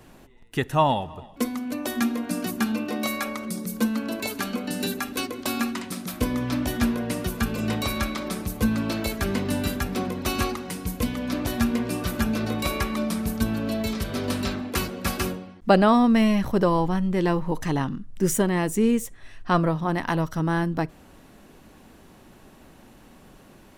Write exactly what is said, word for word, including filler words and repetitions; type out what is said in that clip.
کتاب به نام خداوند لوح و قلم. دوستان عزیز، همراهان علاقمند به